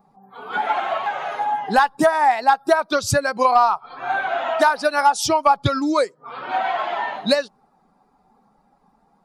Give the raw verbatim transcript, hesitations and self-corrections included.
La terre, la terre te célébrera. Ta génération va te louer. Les